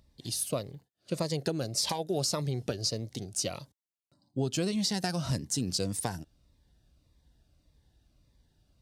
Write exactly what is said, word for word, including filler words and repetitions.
一算就发现根本超过商品本身定价。我觉得因为现在代购很竞争泛，